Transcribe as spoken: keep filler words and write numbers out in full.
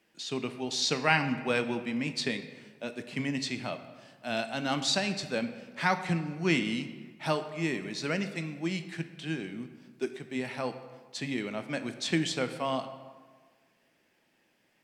sort of will surround where we'll be meeting at the community hub. Uh, and I'm saying to them, how can we help you? Is there anything we could do that could be a help to you? And I've met with two so far.